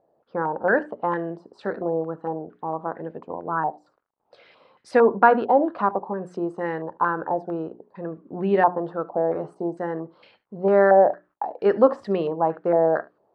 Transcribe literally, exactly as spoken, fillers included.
here on Earth and certainly within all of our individual lives. So by the end of Capricorn season, um, as we kind of lead up into Aquarius season, there it looks to me like there